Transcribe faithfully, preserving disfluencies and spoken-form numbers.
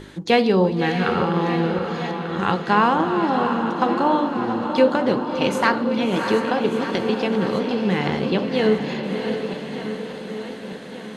Cho dù mà họ họ có không có chưa có được thẻ xanh hay là chưa có được quốc tịch đi chăng nữa, nhưng mà giống như